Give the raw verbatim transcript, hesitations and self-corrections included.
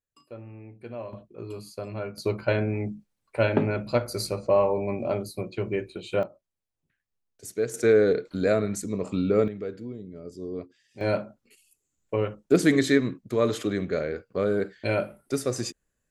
Dann genau, also es ist dann halt so kein, keine Praxiserfahrung und alles nur theoretisch, ja. Das beste Lernen ist immer noch Learning by Doing. Also Ja, voll. deswegen ist eben duales Studium geil, weil Ja, das, was ich